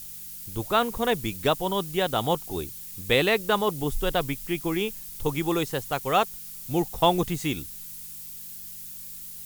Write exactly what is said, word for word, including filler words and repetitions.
দোকানখনে বিজ্ঞাপনত দিয়া দামতকৈ বেলেগ দামত বস্তু এটা বিক্ৰী কৰি ঠগিবলৈ চেষ্টা কৰাত মোৰ খং উঠিছিল।